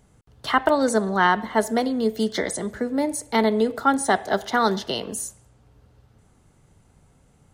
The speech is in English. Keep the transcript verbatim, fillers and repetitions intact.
Capitalism Lab has many new features, improvements, and a new concept of challenge games.